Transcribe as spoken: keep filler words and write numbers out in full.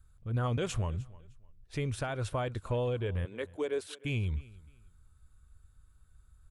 But now this one seems satisfied to call it an iniquitous scheme.